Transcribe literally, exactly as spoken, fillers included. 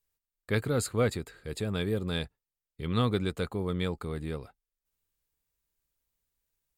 Как раз хватит, хотя, наверное, и много для такого мелкого дела.